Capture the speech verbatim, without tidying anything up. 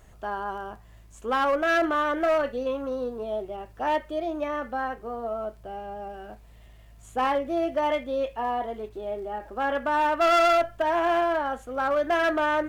Славно многие минеля Катериня Багота, Сальди горди арликеля Кварбавота, Славно